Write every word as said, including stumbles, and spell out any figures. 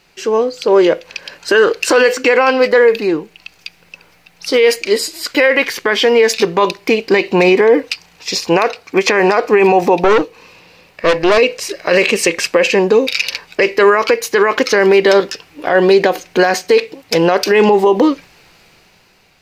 So, so yeah. So, so let's get on with the review. So yes, this scared expression, he has the bug teeth like Mater, which is not, which are not removable. Headlights, I like his expression though. Like the rockets, the rockets are made of are made of plastic and not removable.